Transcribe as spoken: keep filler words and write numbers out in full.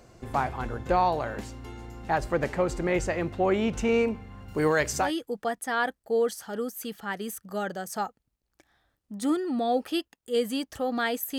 five hundred dollars. As for the Costa Mesa employee team, we were excited. उपचार कोर्सहरू सिफारिस गर्दछ जुन मौखिक azithromycin